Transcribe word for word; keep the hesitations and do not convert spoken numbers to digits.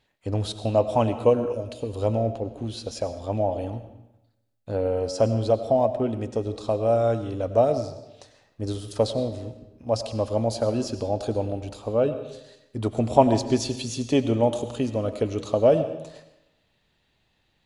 Et donc ce qu'on apprend à l'école, entre vraiment, pour le coup, ça sert vraiment à rien. Euh, ça nous apprend un peu les méthodes de travail et la base, mais de toute façon, vous- moi, ce qui m'a vraiment servi, c'est de rentrer dans le monde du travail et de comprendre les spécificités de l'entreprise dans laquelle je travaille